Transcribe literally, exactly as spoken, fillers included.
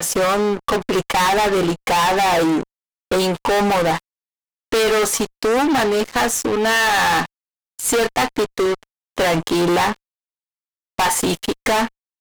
situación complicada, delicada y, e incómoda. Pero si tú manejas una cierta actitud tranquila, pacífica,